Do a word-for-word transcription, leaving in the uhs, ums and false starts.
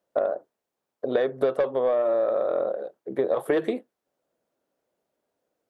آه، اللعيب ده طب آه، ج- افريقي؟